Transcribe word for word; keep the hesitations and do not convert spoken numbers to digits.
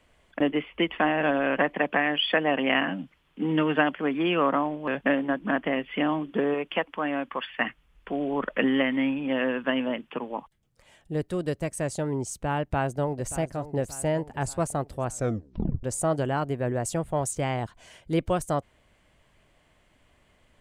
On a décidé de faire un rattrapage salarial. Nos employés auront une augmentation de quatre virgule un pour cent pour l'année vingt vingt-trois. Le taux de taxation municipale passe donc de cinquante-neuf cents à soixante-trois cents de cent dollars d'évaluation foncière. Les postes en